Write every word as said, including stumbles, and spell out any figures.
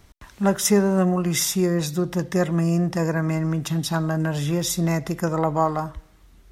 L'acció de demolició és duta a terme íntegrament mitjançant l'energia cinètica de la bola.